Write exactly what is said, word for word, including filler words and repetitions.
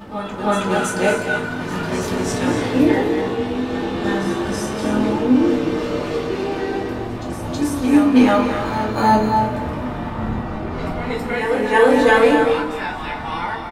One last stick. Place the stone here. And the stone. Just, just nail, nail. Um, it's very jelly, jelly.